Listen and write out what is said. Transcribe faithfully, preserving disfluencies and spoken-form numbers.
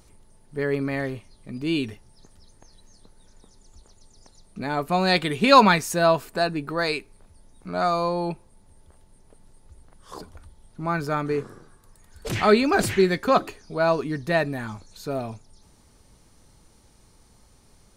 Very merry indeed. Now, if only I could heal myself, that'd be great. No. Come on, zombie. Oh, you must be the cook. Well, you're dead now, so.